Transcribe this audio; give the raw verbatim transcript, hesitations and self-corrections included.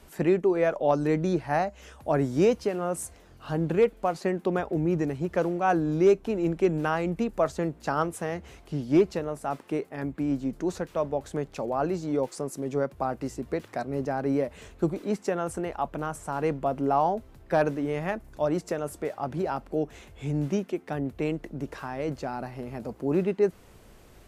Free to air already है और ये चैनल्स हंड्रेड परसेंट तो मैं उम्मीद नहीं करूंगा, लेकिन इनके नाइंटी परसेंट चांस हैं कि ये चैनल्स आपके M P E ji to set top box में चौवालीस ई ऑक्शंस में जो है पार्टिसिपेट करने जा रही है, क्योंकि इस चैनल्स ने अपना सारे बदलाव कर दिए हैं और इस चैनल्स पे अभी आपको हिंदी के कंटेंट दिखाए जा रहे हैं। तो पूरी डिटेल